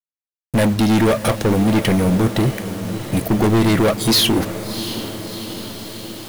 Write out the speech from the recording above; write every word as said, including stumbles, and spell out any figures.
naddirirwa Apollo Milton Obote ne kugobererwa Isu